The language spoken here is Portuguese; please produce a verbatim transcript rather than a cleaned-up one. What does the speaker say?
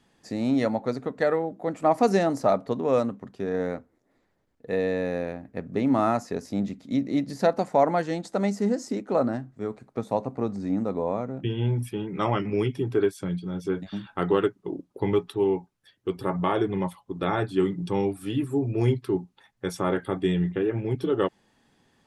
Sim, é uma coisa que eu quero continuar fazendo, sabe? Todo ano, porque é, é bem massa, e assim, de, que- e, e de certa forma a gente também se recicla, né? Ver o que, que o pessoal tá produzindo agora. Sim, sim. Não, é muito interessante, né? Você- Sim, agora, eu- como eu tô, eu trabalho numa faculdade, eu, então eu vivo muito essa área acadêmica e é muito legal.